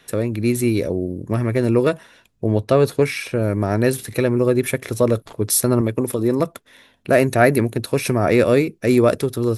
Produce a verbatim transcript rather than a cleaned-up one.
سواء انجليزي او مهما كان اللغه، ومضطر تخش مع ناس بتتكلم اللغه دي بشكل طلق وتستنى لما يكونوا فاضيين لك. لا، انت عادي ممكن تخش مع اي اي اي وقت وتفضل